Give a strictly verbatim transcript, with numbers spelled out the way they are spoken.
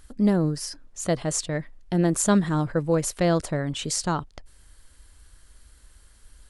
knows, said Hester, and then somehow her voice failed her and she stopped.